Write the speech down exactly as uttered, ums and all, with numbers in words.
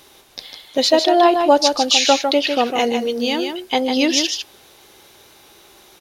The satellite was constructed from aluminium and used